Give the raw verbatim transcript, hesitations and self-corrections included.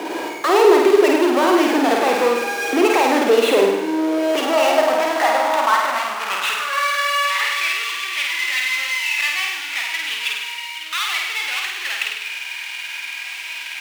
അയാൾ മറ്റൊരു പെണ്ണിന് വിവാഹം കഴിക്കുന്ന ഉറപ്പായപ്പോൾ നിനക്ക് അയാളോട് ദേഷ്യവും. പിന്നെ അയാളുടെ കുട്ടികൾ കഥകൾ മാത്രമായി നിന്റെ ലക്ഷ്യം.